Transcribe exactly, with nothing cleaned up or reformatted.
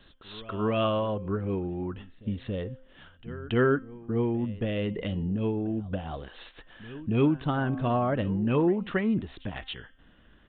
Scrub road, he said. Dirt road bed and no ballast. No time card and no train dispatcher.